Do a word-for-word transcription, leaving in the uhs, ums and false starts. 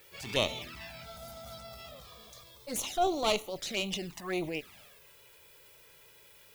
today. His whole life will change in three weeks.